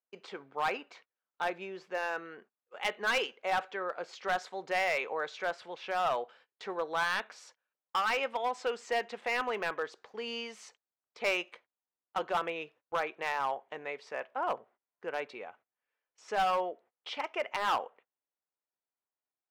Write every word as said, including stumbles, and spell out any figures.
to write. I've used them at night after a stressful day or a stressful show to relax. I have also said to family members, please take a gummy right now. And they've said, oh, good idea. So check it out.